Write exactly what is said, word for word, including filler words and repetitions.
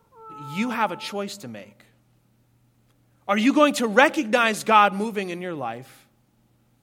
you have a choice to make. Are you going to recognize God moving in your life?